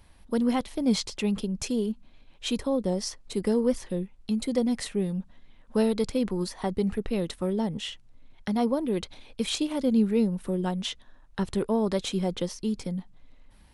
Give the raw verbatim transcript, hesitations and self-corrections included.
When we had finished drinking tea, she told us to go with her into the next room, where the tables had been prepared for lunch, and I wondered if she had any room for lunch after all that she had just eaten.